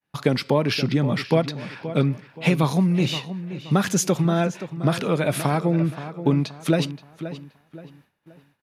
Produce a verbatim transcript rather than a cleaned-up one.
Mach gern Sport, ich studiere mal Sport. Ähm, hey, warum nicht? Macht es doch mal, macht eure Erfahrungen und vielleicht